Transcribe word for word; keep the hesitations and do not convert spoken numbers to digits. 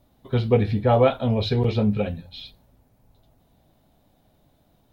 que es verificava en les seues entranyes.